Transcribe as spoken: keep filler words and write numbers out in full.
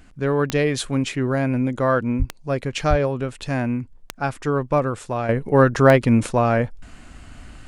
There were days when she ran in the garden, like a child of ten, after a butterfly or a dragonfly.